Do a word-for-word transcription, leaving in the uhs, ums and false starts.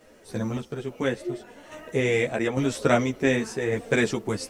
tenemos los presupuestos, eh, haríamos los trámites eh, presupuestales.